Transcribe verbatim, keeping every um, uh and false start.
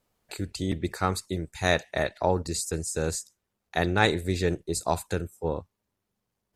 acuity becomes impaired at all distances, and night vision is often poor.